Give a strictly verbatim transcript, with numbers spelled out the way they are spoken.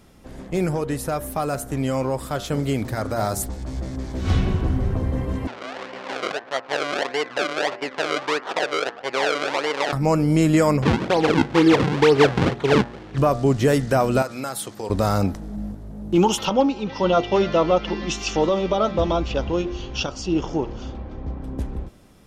این حادثه فلسطینیان را خشمگین کرده است. رحمان میلیون به بودجه دولت نسپردند. امروز تمام امکانات های دولت رو استفاده میبرند به منفعت های شخصی خود.